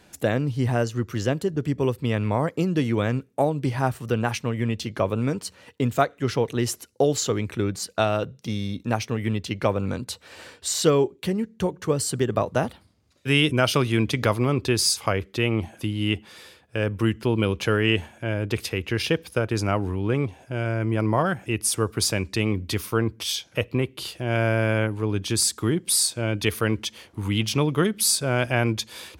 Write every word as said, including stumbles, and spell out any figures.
Then, he has represented the people of Myanmar in the U N on behalf of the National Unity Government. In fact, your shortlist also includes uh, the National Unity Government. So, can you talk to us a bit about that? The National Unity Government is fighting the uh, brutal military uh, dictatorship that is now ruling uh, Myanmar. It's representing different ethnic, uh, religious groups, uh, different regional groups, uh, and